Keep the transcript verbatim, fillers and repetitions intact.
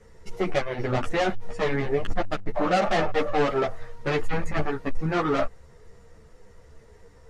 Dice que en el glaciar se evidencia particularmente por la presencia del vecino glaciar